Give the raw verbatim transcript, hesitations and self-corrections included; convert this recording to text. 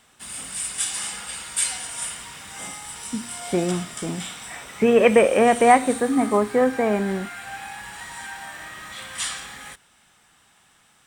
Sí, sí. Sí, eh, ve- eh, vea que estos negocios en,